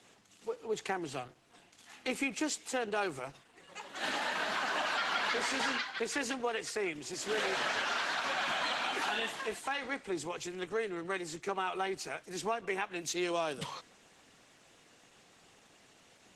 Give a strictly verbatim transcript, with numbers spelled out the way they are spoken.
Wh which camera's on? If you just turned over... this, isn't, this isn't what it seems. It's really... And if, if Faye Ripley's watching in the green room ready to come out later, this won't be happening to you either.